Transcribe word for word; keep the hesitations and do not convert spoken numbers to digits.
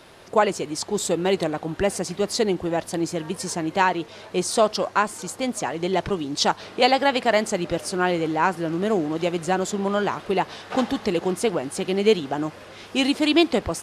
quale si è discusso in merito alla complessa situazione in cui versano i servizi sanitari e socio-assistenziali della provincia e alla grave carenza di personale dell'A S L numero uno di Avezzano sul Monte L'Aquila, con tutte le conseguenze che ne derivano. Il riferimento ai posti